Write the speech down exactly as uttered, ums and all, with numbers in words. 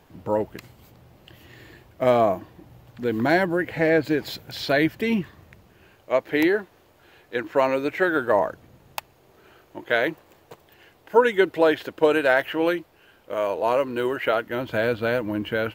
broken. Uh, the Maverick has its safety up here in front of the trigger guard. Okay, pretty good place to put it actually. Uh, a lot of newer shotguns has that. Winchester